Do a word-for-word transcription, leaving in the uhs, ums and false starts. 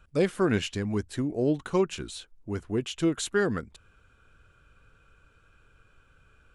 They furnished him with two old coaches with which to experiment.